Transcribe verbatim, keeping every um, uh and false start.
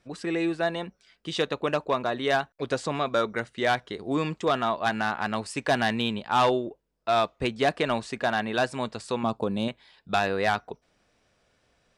gusa ile username, kisha utakwenda kuangalia, utasoma biography yake. Huyu mtu anahusika ana, ana na nini, au uh, page yake inahusika na nini, lazima utasoma kwenye bio yako.